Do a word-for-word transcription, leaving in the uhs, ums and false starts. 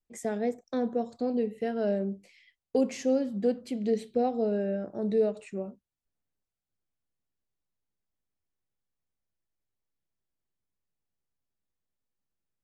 que ça reste important de faire euh, autre chose, d'autres types de sports euh, en dehors, tu vois.